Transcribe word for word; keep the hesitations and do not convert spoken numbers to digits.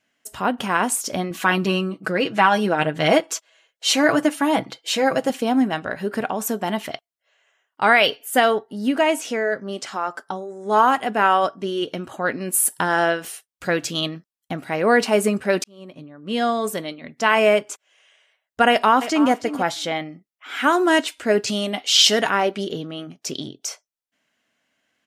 podcast and finding great value out of it, share it with a friend, share it with a family member who could also benefit. All right. So you guys hear me talk a lot about the importance of protein and prioritizing protein in your meals and in your diet. But I often, I often get the question, how much protein should I be aiming to eat?